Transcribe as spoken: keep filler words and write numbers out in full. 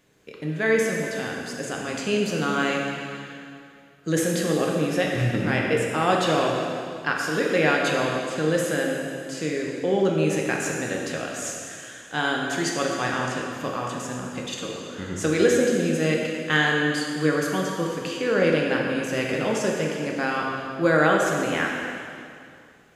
In very simple terms, is that my teams and I listen to a lot of music, right? It's our job, absolutely our job, to listen to all the music that's submitted to us um, through Spotify art for artists in our pitch tool. Mm-hmm. So we listen to music and we're responsible for curating that music and also thinking about where else in the app